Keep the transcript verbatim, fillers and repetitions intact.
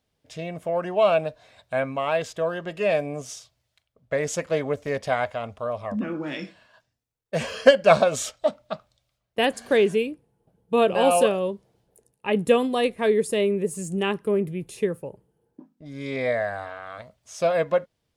nineteen forty-one, and my story begins basically with the attack on Pearl Harbor. No way. It does. That's crazy. But now, also, I don't like how you're saying this is not going to be cheerful. Yeah. So, but